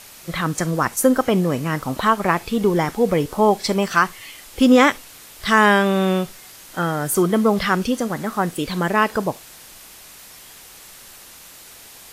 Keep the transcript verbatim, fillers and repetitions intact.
ธรรมจังหวัดซึ่งก็เป็นหน่วยงานของภาครัฐที่ดูแลผู้บริโภคใช่ไหมคะทีเนี้ยทางศูนย์ดำรงธรรมที่จังหวัดนครศรีธรรมราชก็บอก